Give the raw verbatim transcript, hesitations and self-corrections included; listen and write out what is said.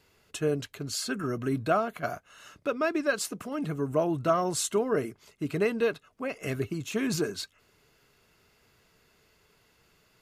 turned considerably darker. But maybe that's the point of a Roald Dahl story. He can end it wherever he chooses.